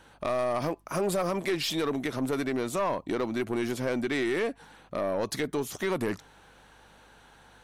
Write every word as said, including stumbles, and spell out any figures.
아, 항상 함께해 주신 여러분께 감사드리면서 여러분들이 보내주신 사연들이 아, 어떻게 또 소개가 될지